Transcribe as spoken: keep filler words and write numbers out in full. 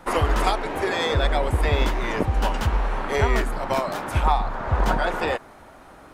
So the topic today, like I was saying, is is about a top. Like I said,